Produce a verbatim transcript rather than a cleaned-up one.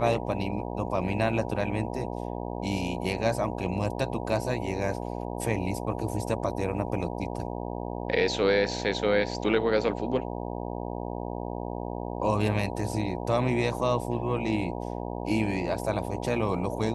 dopani- dopamina naturalmente y llegas, aunque muerta a tu casa, llegas feliz porque fuiste a patear una pelotita. Eso es, eso es. ¿Tú le juegas al fútbol? Obviamente, sí, toda mi vida he jugado fútbol y, y hasta la fecha lo, lo juego.